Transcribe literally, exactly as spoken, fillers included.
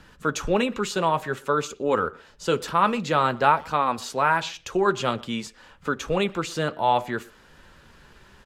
for twenty percent off your first order. So TommyJohn.com slash Tour Junkies for twenty percent off your